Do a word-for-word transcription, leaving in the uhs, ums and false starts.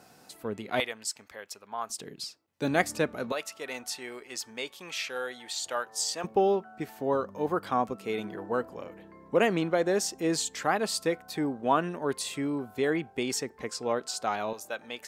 for the items compared to the monsters. The next tip I'd like to get into is making sure you start simple before overcomplicating your workload. What I mean by this is try to stick to one or two very basic pixel art styles that make